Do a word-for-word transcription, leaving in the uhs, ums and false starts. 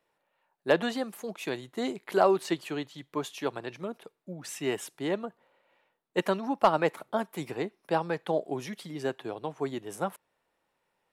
La deuxième fonctionnalité, Cloud Security Posture Management ou C S P M, est un nouveau paramètre intégré permettant aux utilisateurs d'envoyer des informations